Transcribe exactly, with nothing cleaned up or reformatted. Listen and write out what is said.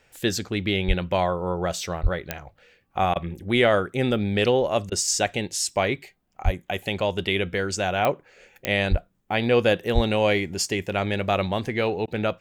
physically being in a bar or a restaurant right now. Um, we are in the middle of the second spike. I, I think all the data bears that out. And I know that Illinois, the state that I'm in, about a month ago, opened up